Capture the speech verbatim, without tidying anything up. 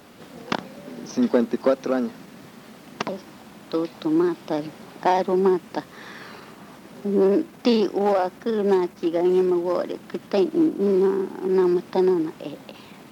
cincuenta y cuatro años. Toto mata, caro mata. Ti ua kuna chiga ni magore, que tem na na matanana eh.